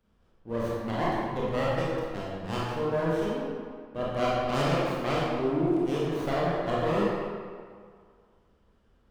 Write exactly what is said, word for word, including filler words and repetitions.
Was it not the perfect and natural motion, but that planets might move in some other